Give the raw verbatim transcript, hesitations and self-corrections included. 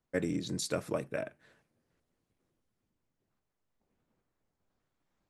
and stuff like that.